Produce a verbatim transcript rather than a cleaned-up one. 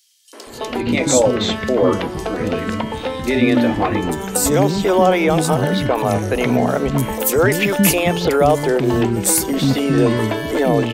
You can't call it a sport, really. Getting into hunting. You don't see a lot of young hunters come up anymore. I mean, very few camps that are out there that you see that, you know,